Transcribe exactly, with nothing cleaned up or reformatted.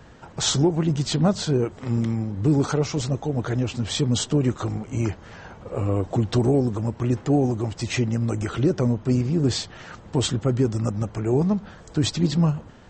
Слово «легитимация» было хорошо знакомо, конечно, всем историкам и э, культурологам, и политологам в течение многих лет. Оно появилось после победы над Наполеоном. То есть, видимо,